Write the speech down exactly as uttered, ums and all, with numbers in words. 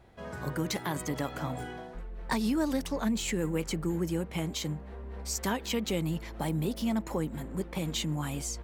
or go to asda dot com. Are you a little unsure where to go with your pension? Start your journey by making an appointment with PensionWise.